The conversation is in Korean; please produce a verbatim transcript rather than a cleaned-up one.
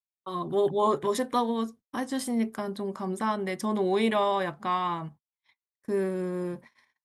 어 뭐 뭐 멋있다고 해 주시니깐 좀 감사한데 저는 오히려 약간 그